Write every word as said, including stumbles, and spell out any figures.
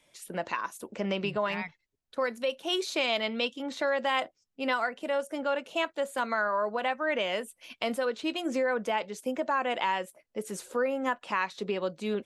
in the past? Can they be going exactly. towards vacation and making sure that, you know, our kiddos can go to camp this summer or whatever it is? And so achieving zero debt, just think about it as this is freeing up cash to be able to do